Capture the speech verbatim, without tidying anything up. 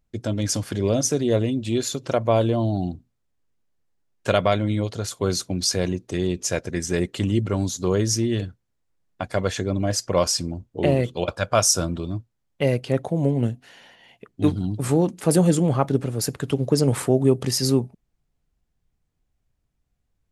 que também são freelancer e além disso trabalham trabalham em outras coisas como C L T, etcétera. Eles equilibram os dois e acaba chegando mais próximo ou, É, ou até passando, né? é, que é comum, né? Eu Uhum. vou fazer um resumo rápido pra você, porque eu tô com coisa no fogo e eu preciso